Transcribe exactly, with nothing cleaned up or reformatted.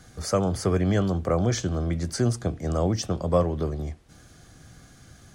в самом современном промышленном, медицинском и научном оборудовании.